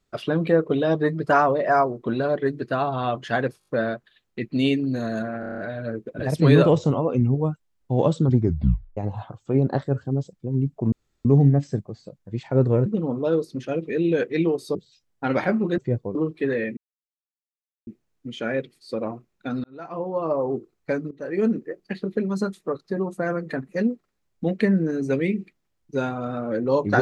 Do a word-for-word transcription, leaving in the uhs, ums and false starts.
افلام كده كلها الريت بتاعها واقع، وكلها الريت بتاعها مش عارف آه، اتنين آه، آه، انت عارف اسمه ايه النقطه ده. اصلا اه ان هو هو اصلا ما بيجدد، يعني حرفيا اخر خمس افلام ليه كلهم نفس القصه، مفيش حاجه اتغيرت جدا والله، بس مش عارف ايه اللي ايه اللي وصل. انا بحبه جدا فيها خالص. كده يعني. مش عارف الصراحه، كان لا هو كان تقريبا اخر فيلم مثلا اتفرجت له فعلا كان حلو. ممكن زميج، ذا اللي هو بتاع